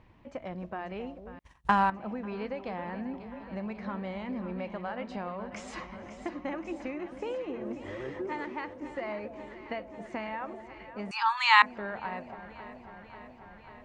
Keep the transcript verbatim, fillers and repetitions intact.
to anybody. Um, we read it again, then we come in and we make a lot of jokes, and then we do the scenes. And I have to say that Sam is the only actor I've